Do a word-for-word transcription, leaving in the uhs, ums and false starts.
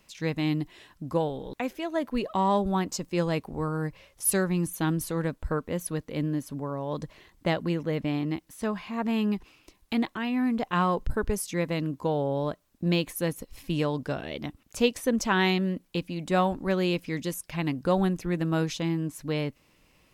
driven goals. I feel like we all want to feel like we're serving some sort of purpose within this world that we live in. So having an ironed out, purpose-driven goal makes us feel good. Take some time if you don't really, if you're just kind of going through the motions with